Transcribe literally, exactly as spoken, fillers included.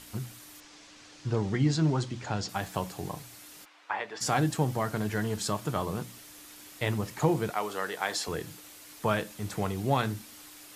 The reason was because I felt alone. I had decided to embark on a journey of self-development, and with COVID, I was already isolated. But in twenty-one,